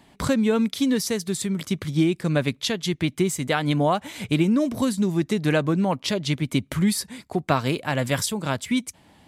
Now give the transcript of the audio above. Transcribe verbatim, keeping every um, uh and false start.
Premium qui ne cesse de se multiplier, comme avec ChatGPT ces derniers mois, et les nombreuses nouveautés de l'abonnement ChatGPT plus comparé à la version gratuite.